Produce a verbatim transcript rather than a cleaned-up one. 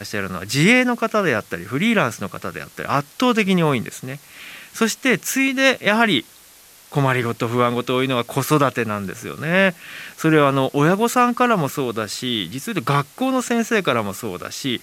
しているのは自営の方であったりフリーランスの方であったり圧倒的に多いんですね。そして次いでやはり困りごと不安ごと多いのは子育てなんですよね。それはあの親御さんからもそうだし、実は学校の先生からもそうだし、